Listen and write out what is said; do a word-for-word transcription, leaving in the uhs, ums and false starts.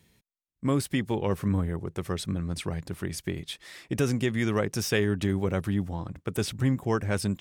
Most people are familiar with the First Amendment's right to free speech. It doesn't give you the right to say or do whatever you want, but the Supreme Court hasn't